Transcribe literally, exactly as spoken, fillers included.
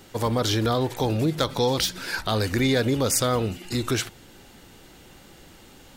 Nova Marginal com muita cor, alegria, animação e que os